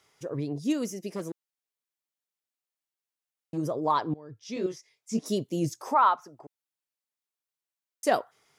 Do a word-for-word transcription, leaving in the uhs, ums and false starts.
are being used is because use a lot more juice to keep these crops. So